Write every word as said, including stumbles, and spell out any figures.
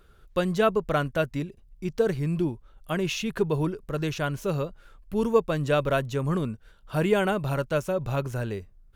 पंजाब प्रांतातील इतर हिंदू आणि शीखबहुल प्रदेशांसह पूर्व पंजाब राज्य म्हणून हरियाणा भारताचा भाग झाले.